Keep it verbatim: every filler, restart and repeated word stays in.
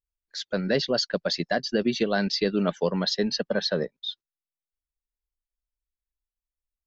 expandeix les capacitats de vigilància d'una forma sense precedents.